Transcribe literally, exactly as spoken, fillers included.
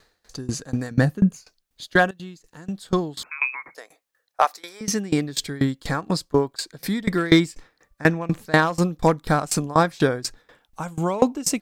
and their methods, strategies, and tools. After years in the industry, countless books, a few degrees, and one thousand podcasts and live shows, I've rolled this